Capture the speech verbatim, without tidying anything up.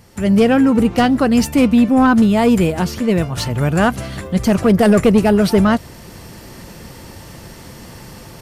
Prendieron lubricant con este vivo a mi aire. Así debemos ser, ¿verdad? No echar cuenta en lo que digan los demás.